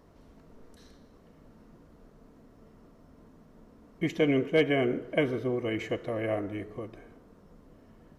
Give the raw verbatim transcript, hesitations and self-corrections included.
Istenünk, legyen ez az óra is a te ajándékod.